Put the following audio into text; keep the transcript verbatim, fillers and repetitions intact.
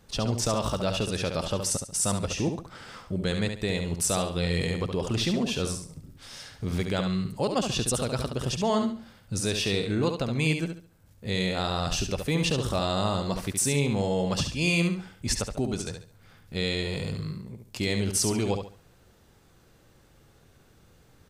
שהמוצר החדש הזה שאתה עכשיו שם בשוק, הוא באמת מוצר בטוח לשימוש. אז, וגם עוד משהו שצריך לקחת בחשבון, זה שלא תמיד השותפים שלך, המפיצים או משקיעים, יסתפקו בזה. כי הם ירצו לראות